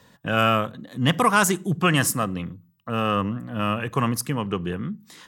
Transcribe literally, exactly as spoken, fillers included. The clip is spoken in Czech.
neprochází úplně snadným ekonomickým obdobím.